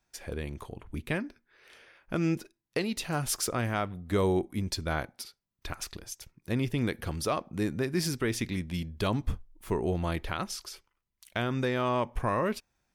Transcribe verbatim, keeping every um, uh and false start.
heading called weekend. And any tasks I have go into that task list. Anything that comes up, they, they, this is basically the dump for all my tasks. And they are prioritized